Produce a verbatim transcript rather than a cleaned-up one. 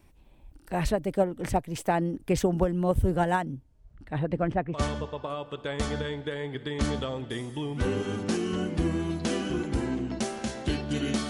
Cásate con el sacristán, que es un buen mozo y galán. Cásate con el sacristán.